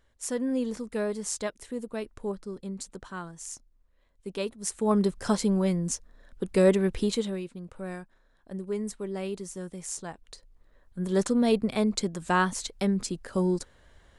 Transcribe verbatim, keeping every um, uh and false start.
Suddenly little Gerda stepped through the great portal into the palace. The gate was formed of cutting winds, but Gerda repeated her evening prayer, and the winds were laid as though they slept, and the little maiden entered the vast, empty, cold